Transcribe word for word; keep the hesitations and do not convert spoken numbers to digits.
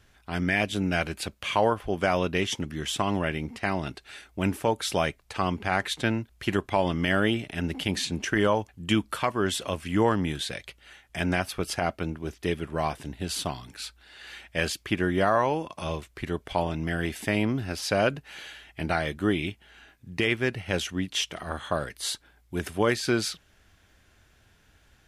I imagine that it's a powerful validation of your songwriting talent when folks like Tom Paxton, Peter, Paul and Mary, and the Kingston Trio do covers of your music. And that's what's happened with David Roth and his songs. As Peter Yarrow of Peter, Paul and Mary fame has said, and I agree, David has reached our hearts with voices